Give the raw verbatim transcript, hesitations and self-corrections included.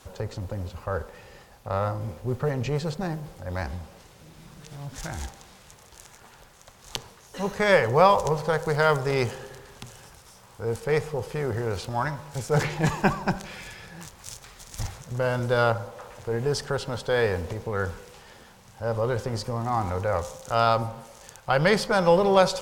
take some things to heart. Um, we pray in Jesus' name. Amen. Okay. Okay, well, it looks like we have the, the faithful few here this morning. It's okay. and, uh, but it is Christmas Day, and people are have other things going on, no doubt. Um, I may spend a little less time